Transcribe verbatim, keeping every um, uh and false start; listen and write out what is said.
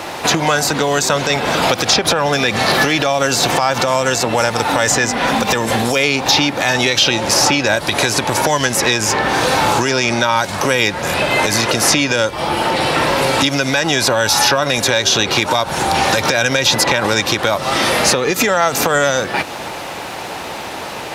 two months ago or something, but the chips are only like three dollars to five dollars or whatever the price is, but they're way cheap, and you actually see that because the performance is really not great. As you can see, the even the menus are struggling to actually keep up. Like the animations can't really keep up. So if you're out for a